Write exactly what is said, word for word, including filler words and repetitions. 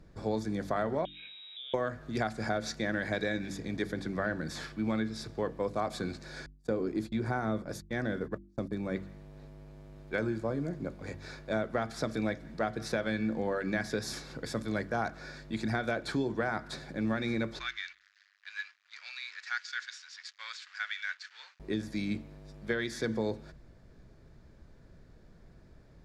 holes in your firewall, or you have to have scanner head ends in different environments. We wanted to support both options. So if you have a scanner that runs something like, did I lose volume there? No, okay. Uh, wrap something like Rapid seven or Nessus or something like that, you can have that tool wrapped and running in a plugin, and then the only attack surface that's exposed from having that tool is the very simple